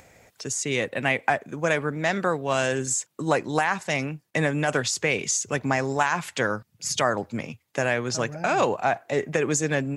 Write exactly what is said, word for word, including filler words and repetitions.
to see it. And I, I, what I remember was like laughing in another space. Like my laughter startled me that I was oh, like, wow. oh, uh, that it was in a